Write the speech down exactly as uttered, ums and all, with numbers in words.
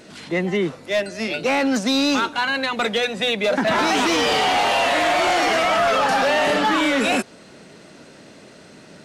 Genzi. Genzi. Genzi. Makanan yang bergenzi biar sehat. Genzi.